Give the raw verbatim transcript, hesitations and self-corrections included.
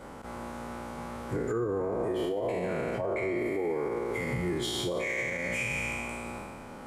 The Earl is walking on a parquet floor in his plush mansion.